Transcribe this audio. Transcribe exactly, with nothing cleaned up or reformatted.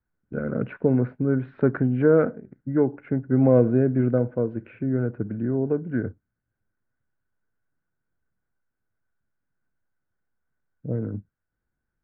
Yani açık olmasında bir sakınca yok. Çünkü bir mağazaya birden fazla kişi yönetebiliyor olabiliyor. Aynen.